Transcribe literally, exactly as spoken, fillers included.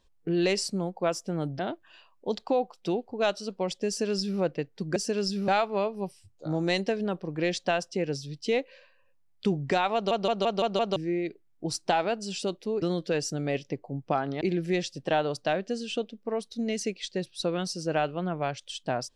лесно, когато сте на дъна, отколкото когато започнете да се развивате. Тогава се развива в да. момента ви на прогрес, щастие и развитие. Тогава да, да, да, да, да, да ви оставят, защото дъното е да се намерите компания. Или вие ще трябва да оставите, защото просто не всеки ще е способен да се зарадва на вашето щастие.